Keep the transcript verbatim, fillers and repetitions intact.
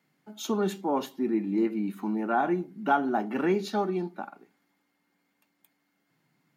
Sono esposti rilievi funerari dalla Grecia orientale.